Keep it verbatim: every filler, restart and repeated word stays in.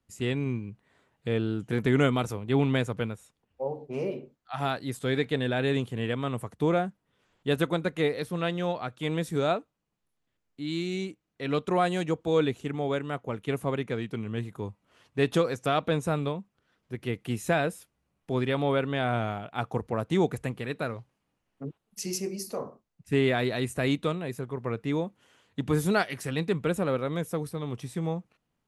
Recién el treinta y uno de marzo, llevo un mes apenas. Ok. Ajá, y estoy de que en el área de ingeniería manufactura. Ya te cuenta que es un año aquí en mi ciudad y el otro año yo puedo elegir moverme a cualquier fábrica de Dayton en México. De hecho, estaba pensando de que quizás podría moverme a, a Corporativo, que está en Querétaro. Sí, sí he visto. Sí, ahí, ahí está Eaton, ahí está el corporativo. Y pues es una excelente empresa, la verdad me está gustando muchísimo.